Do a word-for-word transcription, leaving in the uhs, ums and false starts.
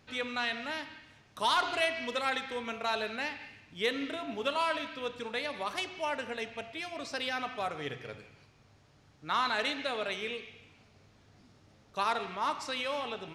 என்ன, கார்ப்பரேட் முதலாளித்துவம் என்றால் என்ன என்று முதலாளித்துவத்தினுடைய வகைப்பாடுகளை பற்றிய ஒரு சரியான பார்வை இருக்கிறது. நான் அறிந்த வரையில் கார்ல் மார்க்ஸையோ அல்லது